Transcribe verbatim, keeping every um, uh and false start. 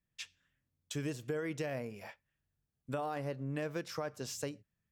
To this very day, though I had never tried to sate